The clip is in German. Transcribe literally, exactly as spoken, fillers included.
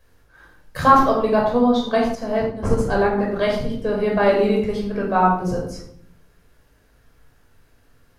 Kraft obligatorischen Rechtsverhältnisses erlangt der Berechtigte hierbei lediglich mittelbaren Besitz.